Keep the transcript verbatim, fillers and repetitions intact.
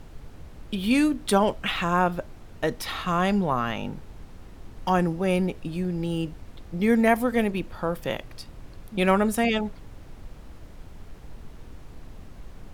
you don't have a timeline on when you need you're never gonna be perfect. You know what I'm saying?